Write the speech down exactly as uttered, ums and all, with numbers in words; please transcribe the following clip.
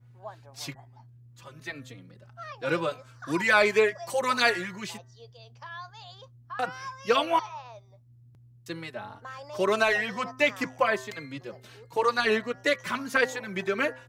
지금 전쟁 중입니다. 여러분, 우리 아이들 코로나십구 시 영원 있습니다. 코로나십구 때 기뻐할 수 있는 믿음, 코로나십구 때 감사할 수 있는 믿음을